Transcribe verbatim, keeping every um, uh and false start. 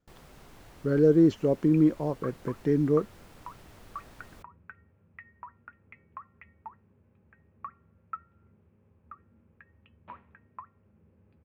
Valerie is dropping me off at Petain Road.